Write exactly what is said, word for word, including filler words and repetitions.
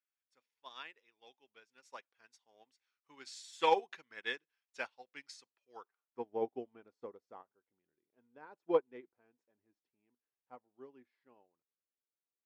to find a local business like Pence Homes who is so committed to helping support the local Minnesota soccer community. And that's what Nate Pence and his team have really shown